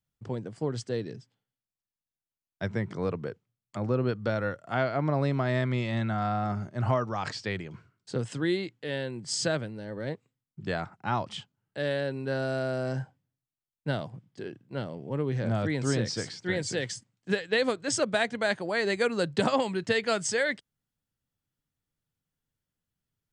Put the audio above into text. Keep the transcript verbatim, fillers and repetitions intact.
point that Florida State is. I think a little bit, a little bit better. I, I'm going to lean Miami in uh, in Hard Rock Stadium. So three and seven there, right? Yeah. Ouch. And uh, no, d- no. What do we have? No, three and three six. And six. Three, three and six. six. They, they've a, this is a back to back away. They go to the Dome to take on Syracuse.